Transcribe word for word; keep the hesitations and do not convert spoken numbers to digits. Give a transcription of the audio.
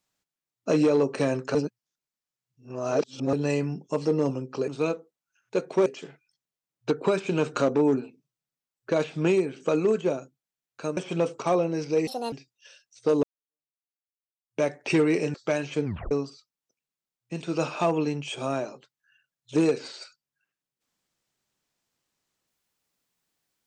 a yellow can cousin. That's the name of the nomenclature. The question, the question of Kabul, Kashmir, Fallujah, question of colonization, the bacteria expansion into the howling child. This